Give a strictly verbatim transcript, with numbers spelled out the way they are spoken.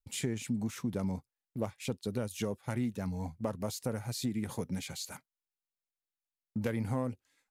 چشم گشودم و وحشت زده از جا پریدم و بر بستر حصیری خود نشستم. در این حال